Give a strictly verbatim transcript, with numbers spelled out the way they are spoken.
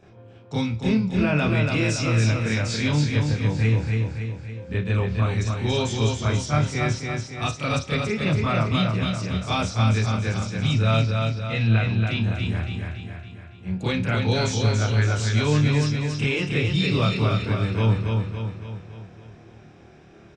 Contempla la belleza de la creación que te rodea, desde los majestuosos paisajes hasta las pequeñas maravillas que pasan desapercibidas en la rutina diaria. Encuentra gozo en las relaciones que he tejido a tu alrededor.